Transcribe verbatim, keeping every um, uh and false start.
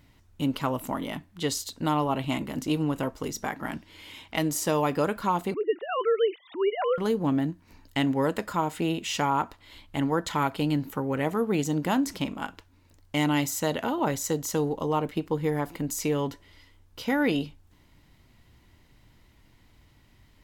in California. Just not a lot of handguns, even with our police background. And so I go to coffee with this elderly, sweet elderly woman, and we're at the coffee shop and we're talking, and for whatever reason, guns came up. And I said, oh, I said, so a lot of people here have concealed carry